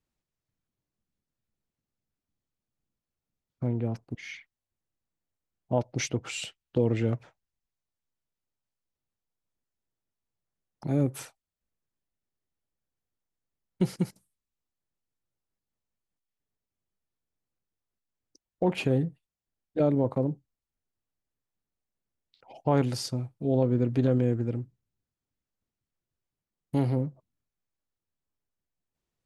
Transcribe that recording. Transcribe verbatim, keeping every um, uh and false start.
Hangi altmış? altmış dokuz. Doğru cevap. Evet. Okey. Gel bakalım. Hayırlısı olabilir. Bilemeyebilirim. Hı hı.